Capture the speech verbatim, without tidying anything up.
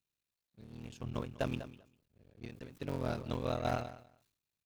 en esos noventa mil. Evidentemente no va, no va a dar